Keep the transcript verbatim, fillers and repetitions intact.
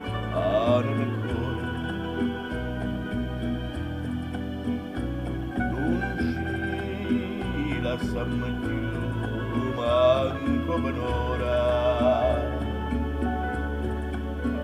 ancora non ci lasciamo più manco per ora.